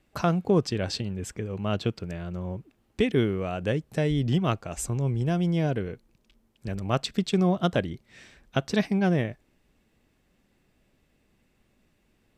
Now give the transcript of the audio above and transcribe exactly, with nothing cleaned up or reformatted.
観光地らしいんですけど、まあちょっとね、あのペルーはだいたいリマかその南にあるあのマチュピチュのあたり、あっちら辺がね